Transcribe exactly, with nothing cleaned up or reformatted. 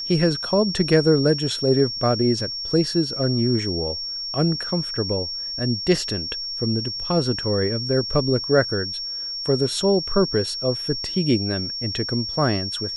He has called together legislative bodies at places unusual, uncomfortable, and distant from the depository of their public records, for the sole purpose of fatiguing them into compliance with